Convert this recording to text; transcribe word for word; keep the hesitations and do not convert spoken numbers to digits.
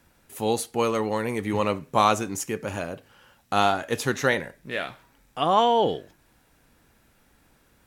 Full spoiler warning if you want to pause it and skip ahead. Uh, it's her trainer. Yeah. Oh.